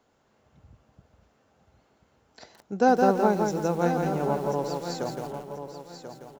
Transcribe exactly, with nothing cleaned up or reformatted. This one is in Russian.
Да, давай, задавай мне вопрос, все.